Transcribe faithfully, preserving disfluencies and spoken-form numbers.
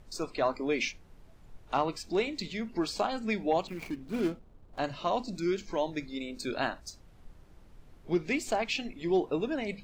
self-calculation. I'll explain to you precisely what you should do and how to do it from beginning to end. With this section, you will eliminate